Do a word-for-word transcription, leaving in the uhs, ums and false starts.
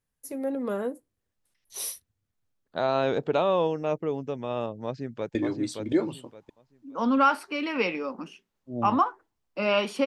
Decime nomás. Ah, esperaba una pregunta más, más simpática, Veriyormuş biliyor musun? Onu rastgele veriyormuş. Hmm. Ama e, şey